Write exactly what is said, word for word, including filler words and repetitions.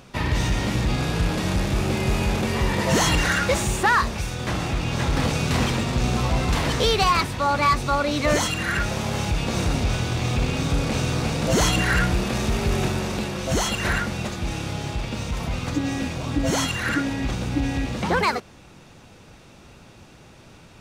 This sucks! Eat asphalt, asphalt eaters! Don't have a